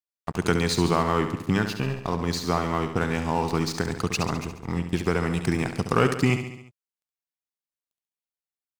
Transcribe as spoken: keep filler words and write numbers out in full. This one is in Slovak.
napríklad nie sú zaujímaví buď finančne, alebo nie sú zaujímaví pre neho z hľadiska nejakého challenge. My tiež bereme niekedy nejaké projekty,